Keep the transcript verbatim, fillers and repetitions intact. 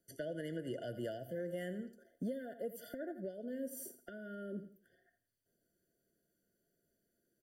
spell the name of the of the author again? Yeah, it's Heart of Wellness. Um,